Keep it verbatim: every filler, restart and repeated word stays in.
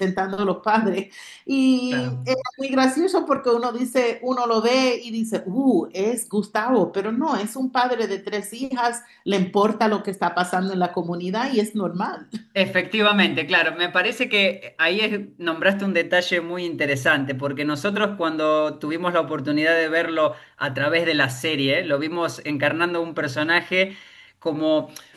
representando a los padres. Y claro. Es muy gracioso porque uno dice, uno lo ve y dice, uh, es Gustavo, pero no, es un padre de tres hijas, le importa lo que está pasando en la comunidad y es normal. Efectivamente, claro, me parece que ahí es, nombraste un detalle muy interesante, porque nosotros cuando tuvimos la oportunidad de verlo a través de la serie, lo vimos encarnando un personaje como